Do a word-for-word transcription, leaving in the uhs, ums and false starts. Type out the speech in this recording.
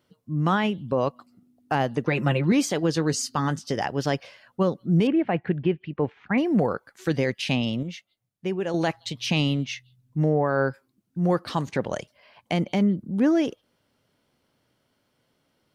my book, uh, The Great Money Reset, was a response to that. It was like, well, maybe if I could give people framework for their change, they would elect to change more, more comfortably. And, and really,